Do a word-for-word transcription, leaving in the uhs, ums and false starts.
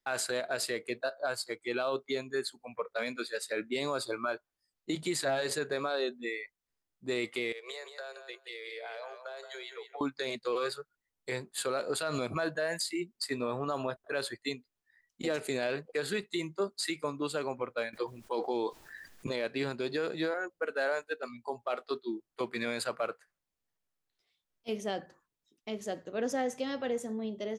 hacia, hacia, qué, ta- hacia qué lado tiende su comportamiento, si hacia el bien o hacia el mal. Y quizá ese tema de, de, de que mientan, de que hagan un daño y lo oculten y todo eso, es sola- o sea, no es maldad en sí, sino es una muestra de su instinto. Y al final, que su instinto sí conduce a comportamientos un poco negativos. Entonces yo, yo verdaderamente también comparto tu, tu opinión en esa parte. Exacto, exacto. Pero sabes que me parece muy interesante.